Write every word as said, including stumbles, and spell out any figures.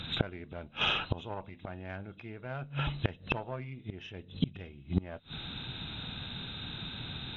felében az alapítvány elnökével, egy tavalyi és egy idei nyert.